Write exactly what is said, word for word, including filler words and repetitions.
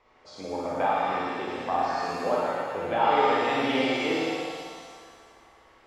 more about the process and what the value of an N D A is.